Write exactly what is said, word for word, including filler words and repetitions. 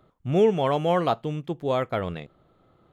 মোৰ মৰমৰ লাটুমটো পোৱাৰ কাৰণে